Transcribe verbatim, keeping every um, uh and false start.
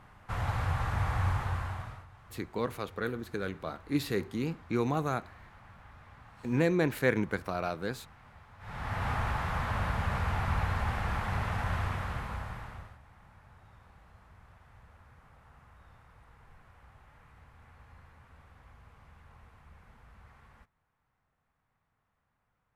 Κόρφας, Πρέλεβιτς κτλ. Είσαι εκεί, η ομάδα ναι μεν φέρνει παιχταράδες,